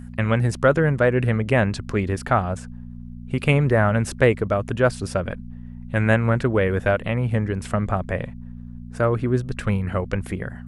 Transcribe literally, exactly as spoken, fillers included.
And when his brother invited him again to plead his cause, he came down and spake about the justice of it, and then went away without any hindrance from Pompey. So he was between hope and fear.